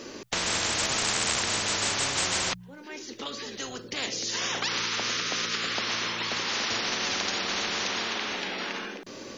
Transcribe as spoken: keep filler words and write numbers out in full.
What am I supposed to do with this?